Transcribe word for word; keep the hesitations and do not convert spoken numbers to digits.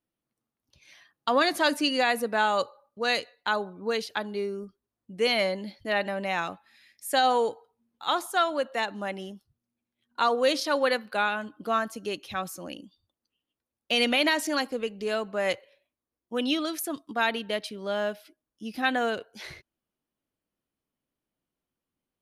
I want to talk to you guys about what I wish I knew then that I know now. So also with that money, I wish I would have gone gone to get counseling. And it may not seem like a big deal, but when you lose somebody that you love, you kind of